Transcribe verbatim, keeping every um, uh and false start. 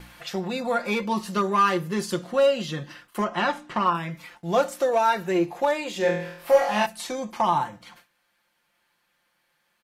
we were able to derive this equation for f prime. Let's derive the equation for f two prime.